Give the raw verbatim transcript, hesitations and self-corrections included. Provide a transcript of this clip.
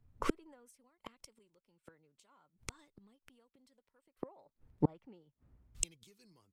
including those who aren't actively looking for a new job, but might be open to the perfect role, like me. In a given month,